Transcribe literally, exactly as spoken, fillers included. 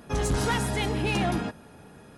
Just trust in him.